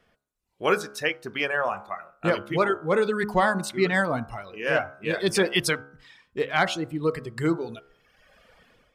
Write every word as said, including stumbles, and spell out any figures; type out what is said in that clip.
what does it take to be an airline pilot? I yeah. mean, people, what are what are the requirements to be an airline pilot? Yeah. Yeah. yeah it's yeah. a it's a it, actually, if you look at the Google